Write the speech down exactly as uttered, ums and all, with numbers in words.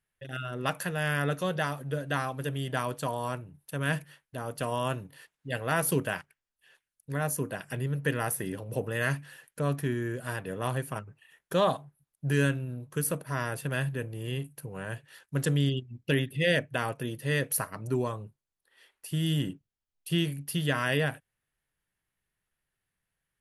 อ่าลัคนาแล้วก็ดาวดาวมันจะมีดาวจรใช่ไหมดาวจรอย่างล่าสุดอ่ะล่าสุดอ่ะอันนี้มันเป็นราศีของผมเลยนะก็คืออ่าเดี๋ยวเล่าให้ฟังก็เดือนพฤษภาใช่ไหมเดือนนี้ถูกไหมมันจะมีตรีเทพดาวตรีเทพสามดวงที่ที่ที่ย้ายอ่ะ